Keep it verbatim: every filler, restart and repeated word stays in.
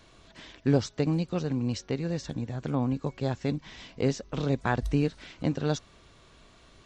Los técnicos del Ministerio de Sanidad lo único que hacen es repartir entre las